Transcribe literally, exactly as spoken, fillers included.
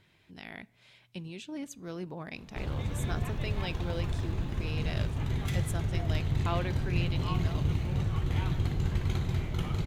there. And usually it's really boring titles. It's not something like really cute and creative. It's something like how to create an email